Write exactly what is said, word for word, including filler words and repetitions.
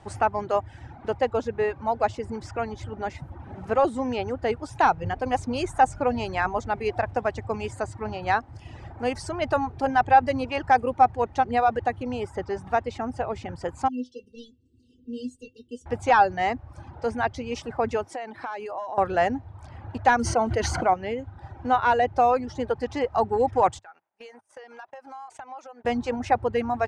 ustawą do, do tego, żeby mogła się z nim schronić ludność w rozumieniu tej ustawy. Natomiast miejsca schronienia, można by je traktować jako miejsca schronienia, no i w sumie to, to naprawdę niewielka grupa płotcza miałaby takie miejsce, to jest dwa tysiące osiemset. Są jeszcze dwie miejsca takie specjalne, to znaczy jeśli chodzi o C N H i o Orlen i tam są też schrony, no ale to już nie dotyczy ogółu płoczczan, więc na pewno samorząd będzie musiał podejmować